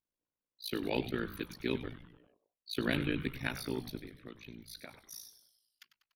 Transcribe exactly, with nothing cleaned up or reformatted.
Sir Walter Fitzgilbert surrendered the castle to the approaching Scots.